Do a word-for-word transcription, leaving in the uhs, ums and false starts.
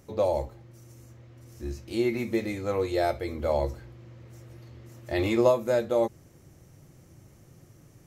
dog. This itty bitty little yapping dog. And he loved that dog.